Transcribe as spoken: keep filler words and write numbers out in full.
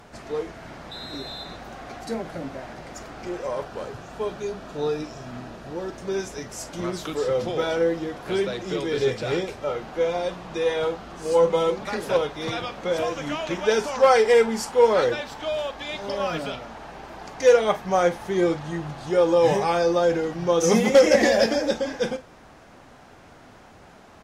Plate? Yeah. Don't come back. Get off my fucking plate, you worthless excuse for a batter. You couldn't even hit a goddamn warm-up fucking pass. That's right, and we scored. Uh, get off my field, you yellow highlighter motherfucker. Yeah.